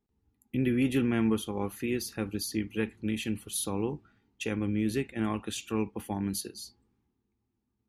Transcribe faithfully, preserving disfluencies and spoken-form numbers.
Individual members of Orpheus have received recognition for solo, chamber music, and orchestral performances.